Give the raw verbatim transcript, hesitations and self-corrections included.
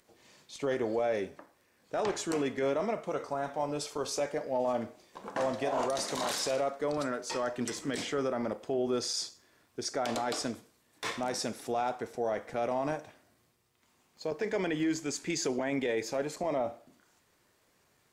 straight away. That looks really good. I'm going to put a clamp on this for a second while I'm while I'm getting the rest of my setup going, and so I can just make sure that I'm going to pull this this guy nice and nice and flat before I cut on it. So I think I'm going to use this piece of Wenge. So I just want to